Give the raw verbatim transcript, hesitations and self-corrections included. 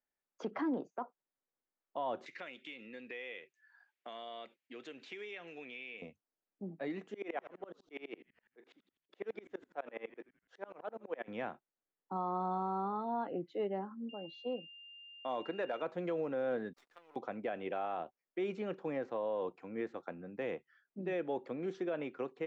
직항이 있어? 어, 직항 있긴 있는데, 어, 요즘 티웨이 항공이 응. 일주일에 한 번씩 키르기스스탄에 그 취항을 하는 모양이야. 아, 일주일에 한 번씩? 어, 근데 나 같은 경우는 직항으로 간 게 아니라 베이징을 통해서 경유해서 갔는데, 응. 근데 뭐 경유 시간이 그렇게